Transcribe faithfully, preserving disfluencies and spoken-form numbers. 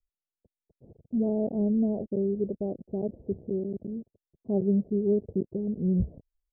While I'm not worried about job security, having fewer people means